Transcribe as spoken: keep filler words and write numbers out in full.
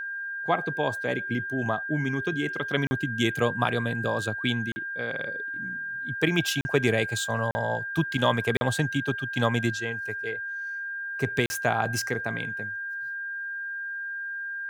quarto posto Eric Lipuma, un minuto dietro, tre minuti dietro Mario Mendoza, quindi eh, i primi cinque direi che sono tutti nomi che abbiamo sentito, tutti nomi di gente che, che pesta discretamente.